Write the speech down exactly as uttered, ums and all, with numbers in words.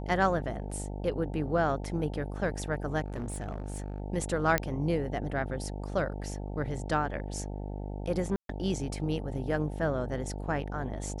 At all events, it would be well to make your clerks recollect themselves. Mister Larkin knew that Medraver's clerks were his daughters. It is not easy to meet with a young fellow that is quite honest.